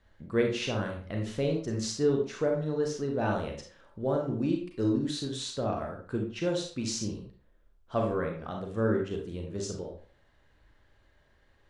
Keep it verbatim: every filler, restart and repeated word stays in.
Great shine, and faint and still tremulously valiant, one weak, elusive star could just be seen, hovering on the verge of the invisible.